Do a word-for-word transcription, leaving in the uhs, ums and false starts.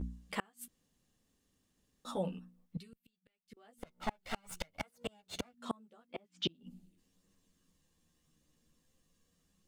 Podcast home. Do feedback to us at podcast at s p h dot com dot s g.